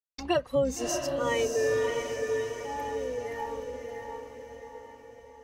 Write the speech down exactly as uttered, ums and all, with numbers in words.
I got close this time.